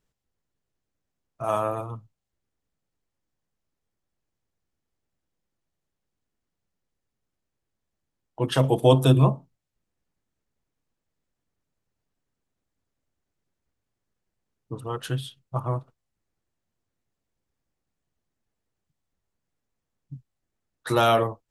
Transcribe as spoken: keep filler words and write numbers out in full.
Ah, con chapopote, ¿no? Los baches. Ajá. Claro.